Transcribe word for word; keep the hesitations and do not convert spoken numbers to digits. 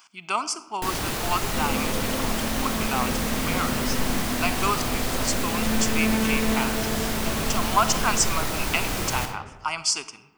You don't suppose that all the diamonds we told you would belong to the wearers, like those beautiful stones which Lady Jane has, and which are much handsomer than any which I have, I am certain.